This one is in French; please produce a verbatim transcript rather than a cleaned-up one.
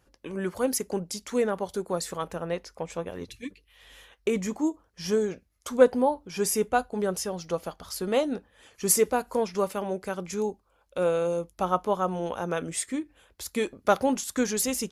Le problème, c'est qu'on te dit tout et n'importe quoi sur Internet quand tu regardes les trucs. Et du coup, je, tout bêtement, je sais pas combien de séances je dois faire par semaine. Je sais pas quand je dois faire mon cardio euh, par rapport à mon, à ma muscu. Parce que, par contre, ce que je sais, c'est